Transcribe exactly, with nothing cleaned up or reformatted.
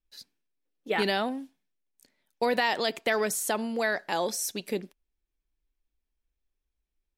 Yeah. You know? Or that, like, there was somewhere else we could